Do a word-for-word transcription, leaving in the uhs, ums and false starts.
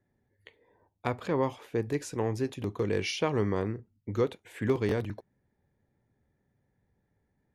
Après avoir fait d'excellentes études au collège Charlemagne, Gott fut lauréat du concours.